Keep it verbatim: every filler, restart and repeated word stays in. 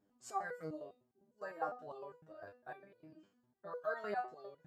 Sorry for the late upload, but I mean, or early upload.